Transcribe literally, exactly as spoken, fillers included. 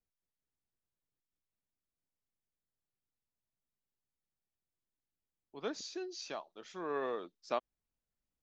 我在先想的是，咱